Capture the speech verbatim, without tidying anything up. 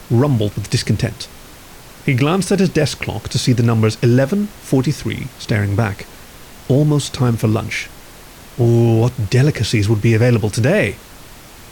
rumbled with discontent. He glanced at his desk clock to see the numbers eleven forty-three staring back. Almost time for lunch. Oh, what delicacies would be available today?